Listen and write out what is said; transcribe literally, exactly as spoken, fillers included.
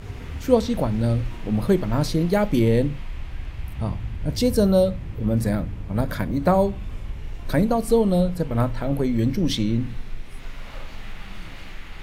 塑胶吸管呢，我们会把它先压扁，好，那接着呢，我们怎样把它砍一刀？砍一刀之后呢，再把它弹回圆柱形。